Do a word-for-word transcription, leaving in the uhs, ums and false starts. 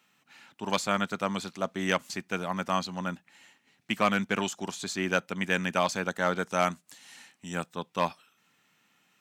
turvasäännöt ja tämmöiset läpi ja sitten annetaan semmoinen pikainen peruskurssi siitä, että miten niitä aseita käytetään. Ja tota,